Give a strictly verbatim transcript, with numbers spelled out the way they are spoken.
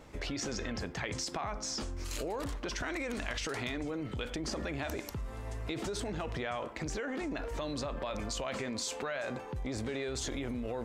pieces into tight spots, or just trying to get an extra hand when lifting something heavy. If this one helped you out, consider hitting that thumbs up button so I can spread these videos to even more